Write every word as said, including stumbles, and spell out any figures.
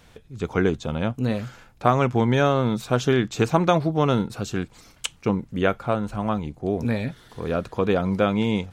이제 걸려 있잖아요. 네. 당을 보면 사실 제삼 당 후보는 사실 좀 미약한 상황이고 네. 그 거대 양당이